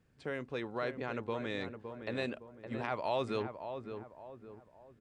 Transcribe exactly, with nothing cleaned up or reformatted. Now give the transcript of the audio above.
turn and play right behind Aubameyang, and then you have Ozil.